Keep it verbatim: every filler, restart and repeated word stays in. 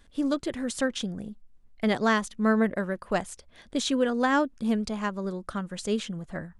He looked at her searchingly, and at last murmured a request that she would allow him to have a little conversation with her.